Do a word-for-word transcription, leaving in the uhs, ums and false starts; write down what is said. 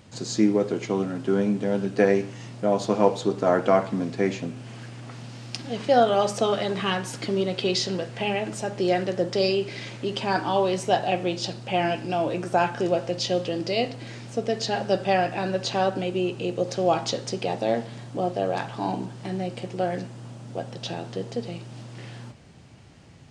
to see what their children are doing during the day. It also helps with our documentation. I feel it also enhanced communication with parents. At the end of the day, you can't always let every ch- parent know exactly what the children did. So the ch- the parent and the child may be able to watch it together while they're at home, and they could learn what the child did today.